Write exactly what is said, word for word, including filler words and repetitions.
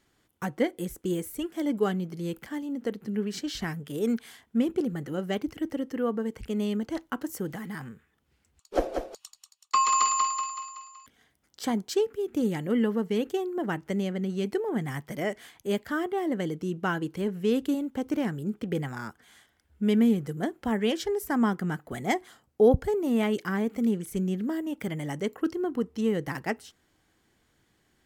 අද S B S Sinhala ගුවන් විදුලියේ කාලීන තොරතුරු විශේෂාංගයෙන් මේ පිළිබඳව වැඩිදුර තොරතුරු ඔබ වෙත ගෙනීමට අප සූදානම්. චැට් ජී පී ටී යනු ලොව වේගයෙන්ම වර්ධනය වන යෙදුම වන අතර එය කාර්යාලවලදී භාවිතය වේගයෙන් පැතිර යමින් තිබෙනවා. මෙම යෙදුම පර්යේෂණ සමාගමක් වන ඕපන් ඒ අයි ආයතනය විසින් නිර්මාණය කරන ලද කෘතිම බුද්ධිය යොදාගත්